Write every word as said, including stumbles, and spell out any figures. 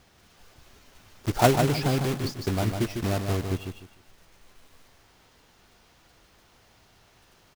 Die Fallunterscheidung ist semantisch mehrdeutig.